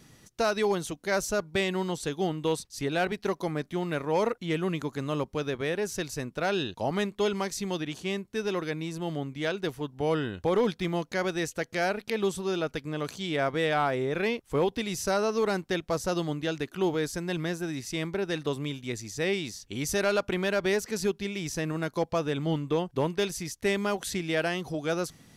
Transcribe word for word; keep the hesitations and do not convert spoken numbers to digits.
estadio o en su casa ve en unos segundos si el árbitro cometió un error y el único que no lo puede ver es el central, comentó el máximo dirigente del Organismo Mundial de Fútbol. Por último, cabe destacar que el uso de la tecnología V A R fue utilizada durante el pasado Mundial de Clubes en el mes de diciembre del dos mil dieciséis y será la primera vez que se utiliza en una Copa del Mundo donde el sistema auxiliará en jugadas